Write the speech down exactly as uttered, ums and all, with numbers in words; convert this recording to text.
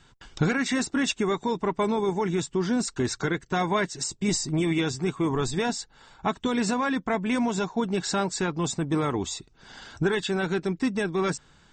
Гарячыя спрэчкі вакол прапановы Вольгі Стужынскай скарэктаваць спіс неўязных у еўразвяз актуалізавалі праблему заходніх санкцый адносна Беларусі. Дарэчы, на гэтым тыдні адбылася